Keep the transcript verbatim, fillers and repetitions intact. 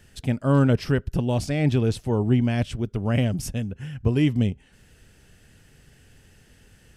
can earn a trip to Los Angeles for a rematch with the Rams. And believe me,